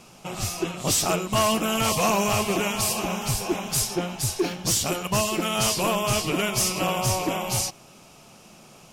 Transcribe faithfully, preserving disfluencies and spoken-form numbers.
مسلمان با عبدالله، مسلمان با عبدالله.